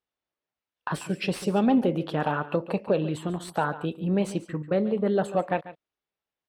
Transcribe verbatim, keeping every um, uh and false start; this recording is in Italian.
Ha successivamente dichiarato che quelli sono stati "i mesi più belli della sua carriera".